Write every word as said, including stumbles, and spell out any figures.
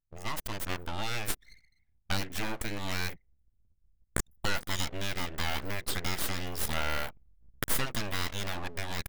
These days, I believe, I jokingly thought that it needed uh, new traditions, uh, something that, you know, would be like